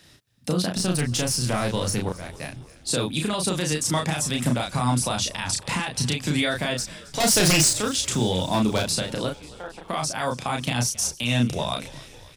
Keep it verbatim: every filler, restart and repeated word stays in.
those episodes are just as valuable as they were back then. So you can also visit smartpassiveincome.com slash askpat to dig through the archives. Plus, there's a search tool on the website that lets you search across our podcasts and blog.